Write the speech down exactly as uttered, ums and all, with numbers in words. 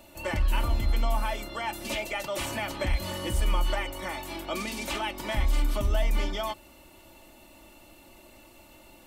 I don't even know how he rap, he ain't got no snapback. It's in my backpack, a mini black Mac, filet mignon.